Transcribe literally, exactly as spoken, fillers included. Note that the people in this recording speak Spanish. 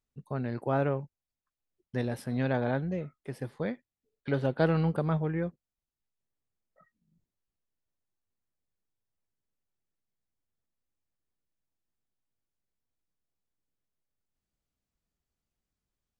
con el cuadro de la señora grande que se fue, que lo sacaron, nunca más volvió.